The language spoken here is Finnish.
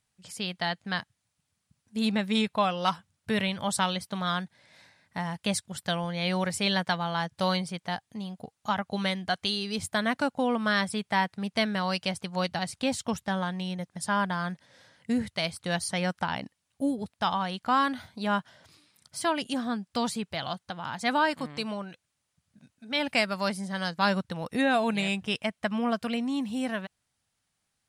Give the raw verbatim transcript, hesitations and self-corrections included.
siitä, että mä viime viikolla pyrin osallistumaan keskusteluun ja juuri sillä tavalla, että toin sitä niin kuin argumentatiivista näkökulmaa ja sitä, että miten me oikeasti voitaisiin keskustella niin, että me saadaan yhteistyössä jotain uutta aikaan ja se oli ihan tosi pelottavaa. Se vaikutti mun, melkeinpä voisin sanoa, että vaikutti mun yöuniinkin, että mulla tuli niin hirveä